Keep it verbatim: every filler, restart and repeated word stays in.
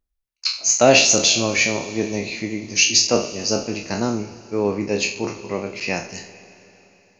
Staś zatrzymał się w jednej chwili, gdyż istotnie, za pelikanami było widać purpurowe kwiaty.